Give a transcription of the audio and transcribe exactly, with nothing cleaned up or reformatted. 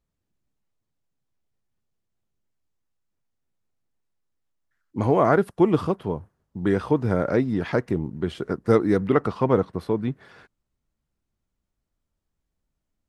ما هو عارف كل خطوة بياخدها أي حاكم بش... يبدو لك خبر اقتصادي.